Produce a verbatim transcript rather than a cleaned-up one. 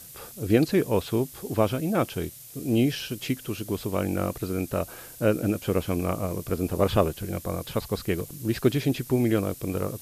więcej osób uważa inaczej niż ci, którzy głosowali na prezydenta, e, przepraszam, na prezydenta Warszawy, czyli na pana Trzaskowskiego. Blisko dziesięć i pół miliona